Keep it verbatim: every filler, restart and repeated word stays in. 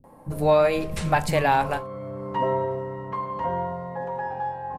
Vuoi macelarla?